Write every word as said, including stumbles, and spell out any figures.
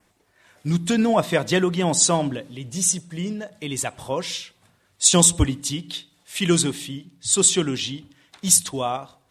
Nous tenons à faire dialoguer ensemble les disciplines et les approches, sciences politiques, philosophie, sociologie, histoire,